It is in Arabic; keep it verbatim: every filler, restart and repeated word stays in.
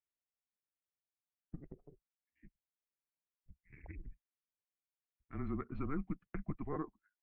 انا زمان زمان كنت كنت بقرا